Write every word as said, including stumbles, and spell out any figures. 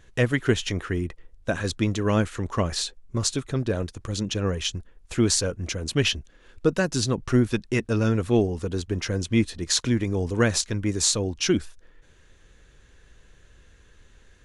Every Christian creed that has been derived from Christ must have come down to the present generation through a certain transmission, but that does not prove that it alone of all that has been transmuted, excluding all the rest, can be the sole truth.